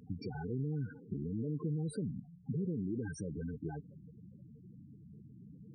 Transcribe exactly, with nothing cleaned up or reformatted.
जाडोमा लन्डनको मौसम धेरै निराशाजनक लाग्छ।